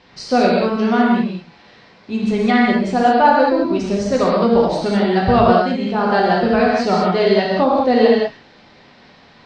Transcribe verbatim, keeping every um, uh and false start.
Storia di Don Giovanni, insegnante di Salabarra, conquista il secondo posto nella prova dedicata alla preparazione del cocktail